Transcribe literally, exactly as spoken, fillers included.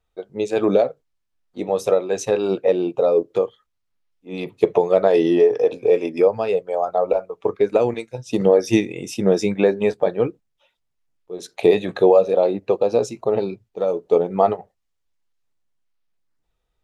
mi celular y mostrarles el, el traductor y que pongan ahí el, el idioma y ahí me van hablando, porque es la única, si no es, i- si no es inglés ni español, pues qué, yo qué voy a hacer ahí, tocas así con el traductor en mano.